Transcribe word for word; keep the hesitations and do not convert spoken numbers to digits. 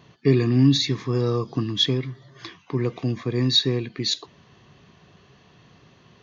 El anuncio fue dado a conocer por la Conferencia del Episcopado.